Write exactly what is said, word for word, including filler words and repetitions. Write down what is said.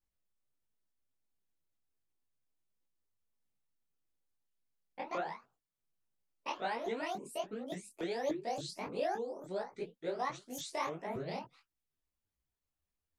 Eu gosto de estar, tá, né?